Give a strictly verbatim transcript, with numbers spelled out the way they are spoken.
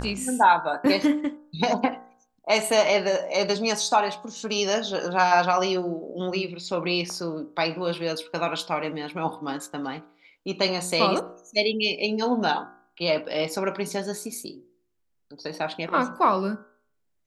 andava. Essa é, de, é das minhas histórias preferidas. Já, já li o, um livro sobre isso, pai, duas vezes, porque adoro a história mesmo, é um romance também. E tem a série, a série em, em alemão, que é, é sobre a princesa Sissi. Não sei se sabes quem é a princesa. Ah, qual?